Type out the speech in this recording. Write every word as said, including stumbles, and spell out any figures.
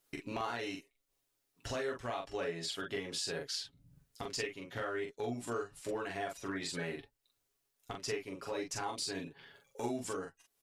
my player prop plays for Game six. I'm taking Curry over four and a half threes made. I'm taking Klay Thompson over